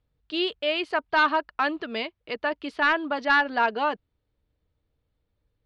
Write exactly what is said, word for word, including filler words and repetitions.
की एहि सप्ताहक अन्त मे एतय किसान बजार लागत?